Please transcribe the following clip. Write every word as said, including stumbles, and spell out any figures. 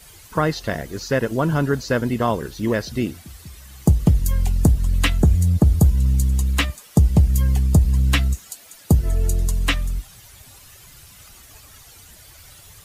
Price tag is set at one hundred seventy dollars U S D.